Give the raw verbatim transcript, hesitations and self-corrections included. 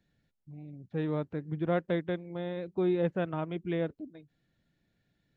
हम्म, सही बात है। गुजरात टाइटन में कोई ऐसा नामी प्लेयर तो नहीं?